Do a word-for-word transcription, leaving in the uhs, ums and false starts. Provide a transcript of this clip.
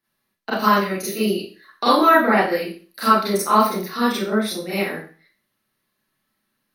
Upon her defeat, Omar Bradley, Compton's often controversial mayor,